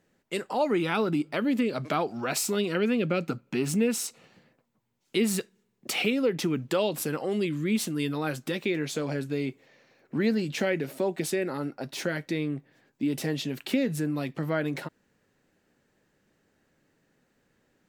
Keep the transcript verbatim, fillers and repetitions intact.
in all reality, everything about wrestling, everything about the business is tailored to adults, and only recently in the last decade or so has they really tried to focus in on attracting the attention of kids and like providing content.